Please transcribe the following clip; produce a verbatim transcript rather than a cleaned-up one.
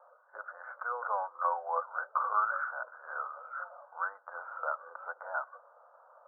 If you still don't know what recursion is, read this sentence again.